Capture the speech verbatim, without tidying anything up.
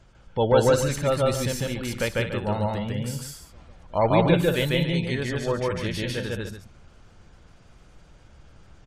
But was, but was this because, because we simply expected the wrong things? Are we, Are we defending a Gears of War tradition that is